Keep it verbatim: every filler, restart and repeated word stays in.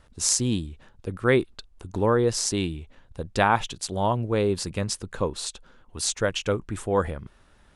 The sea, the great, the glorious sea, that dashed its long waves against the coast, was stretched out before him.